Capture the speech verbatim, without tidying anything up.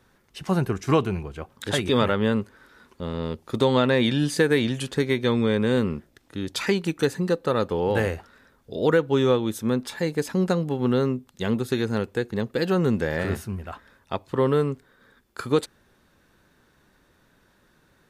십 퍼센트로 줄어드는 거죠. 쉽게 말하면 어, 그동안에 일 세대 일 주택의 경우에는 그 차익이 꽤 생겼더라도 네. 오래 보유하고 있으면 차익의 상당 부분은 양도세 계산할 때 그냥 빼줬는데 그렇습니다. 앞으로는 그거